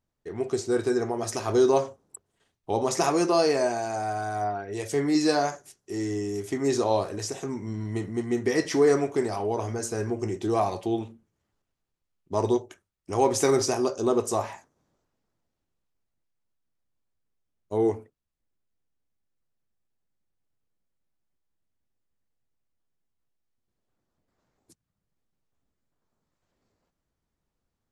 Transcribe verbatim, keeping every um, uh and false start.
ممكن سيناريو تاني لما مصلحه بيضاء. هو مصلحه بيضاء يا يا في ميزه. إيه، في ميزه اه السلاح من من- من بعيد شويه ممكن يعورها مثلا، ممكن يقتلوها على طول برضك لو هو بيستخدم سلاح الابيض صح. اهو.